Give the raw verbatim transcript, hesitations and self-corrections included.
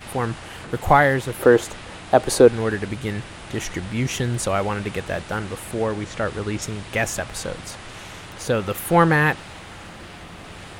platform requires a first episode in order to begin distribution, so I wanted to get that done before we start releasing guest episodes. So the format